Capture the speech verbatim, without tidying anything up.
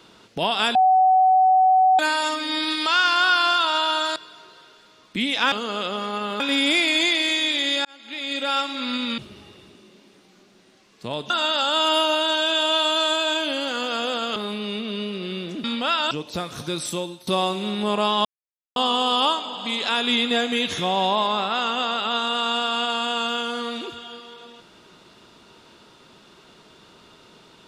با علی من بی علی غیرم تا جو تخت سلطان را بی علی نمیخواهم.